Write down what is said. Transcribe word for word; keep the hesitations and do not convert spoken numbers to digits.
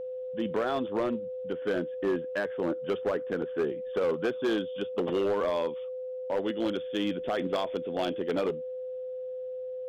the Browns' run defense is excellent, just like Tennessee. So this is just the war of, are we going to see the Titans' offensive line take another